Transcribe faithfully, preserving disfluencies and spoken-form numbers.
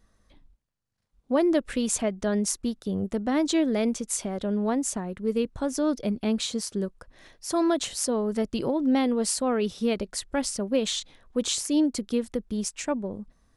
When the priest had done speaking, the badger leant its head on one side with a puzzled and anxious look, so much so that the old man was sorry he had expressed a wish which seemed to give the beast trouble.